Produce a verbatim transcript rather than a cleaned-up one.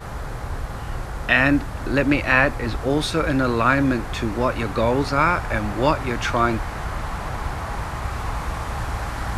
And let me add, is also in alignment to what your goals are and what you're trying